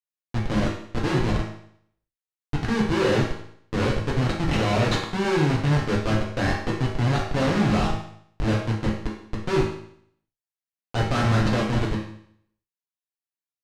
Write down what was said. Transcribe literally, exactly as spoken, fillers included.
I find myself